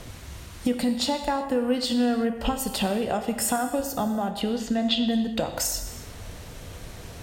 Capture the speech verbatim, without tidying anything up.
You can check out the original repository of examples or modules mentioned in the docs.